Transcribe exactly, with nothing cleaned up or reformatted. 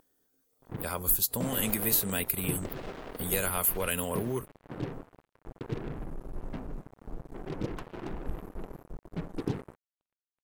Jeg habe forstået en gewisse mei kriegen, en jere har voor een oor oer.